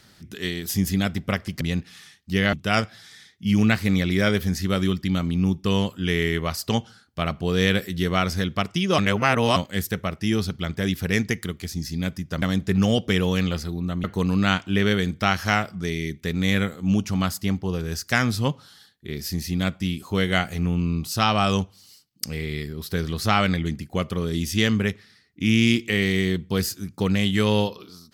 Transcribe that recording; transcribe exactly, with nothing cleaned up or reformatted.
Eh, Cincinnati prácticamente bien llega a mitad y una genialidad defensiva de último minuto le bastó para poder llevarse el partido. Este partido se plantea diferente. Creo que Cincinnati también no operó en la segunda mitad con una leve ventaja de tener mucho más tiempo de descanso. Eh, Cincinnati juega en un sábado, eh, ustedes lo saben, el veinticuatro de diciembre, y eh, pues con ello